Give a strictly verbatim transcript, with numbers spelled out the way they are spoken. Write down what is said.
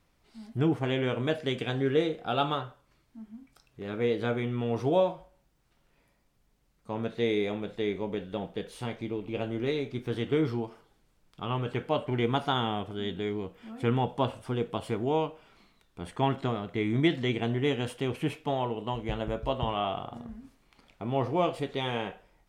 Mm-hmm. Nous, il fallait leur mettre les granulés à la main. Mm-hmm. Ils avaient, ils avaient une mangeoire. On mettait, on mettait dedans peut-être cinq kilos de granulés qui faisait deux jours. Alors on ne mettait pas tous les matins, on faisait deux jours. Oui. Seulement il ne fallait pas se voir, parce que quand on était humide, les granulés restaient au suspens, alors donc il n'y en avait pas dans la... Mm-hmm. La mangeoire, c'était un,